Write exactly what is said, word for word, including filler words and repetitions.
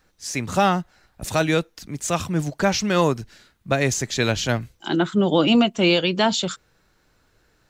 שמחה הפכה להיות מצרך מבוקש מאוד בעסק שלה שם. אנחנו רואים את הירידה ש...